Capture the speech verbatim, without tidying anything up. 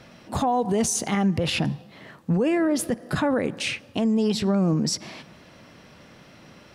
call this ambition? Where is the courage in these rooms